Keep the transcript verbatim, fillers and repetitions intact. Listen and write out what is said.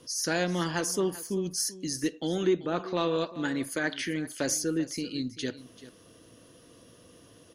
Sayama Hasel Foods is the only baklava manufacturing facility in Japan.